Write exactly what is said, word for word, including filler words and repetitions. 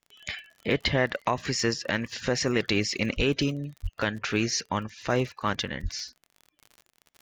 It had offices and facilities in eighteen countries on five continents.